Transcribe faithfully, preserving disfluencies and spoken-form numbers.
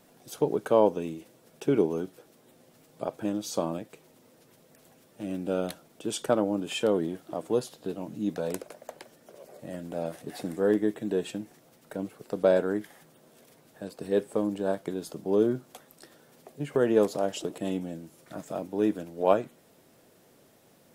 It's what we call the Toodaloop by Panasonic, and uh, just kind of wanted to show you. I've listed it on eBay, and uh, it's in very good condition. Comes with the battery, has the headphone jack. It is the blue. These radios actually came in, I, th I believe, in white